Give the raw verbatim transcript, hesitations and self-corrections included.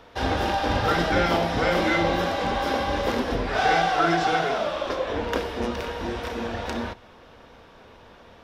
Bring it down, brand new. ten thirty-seven.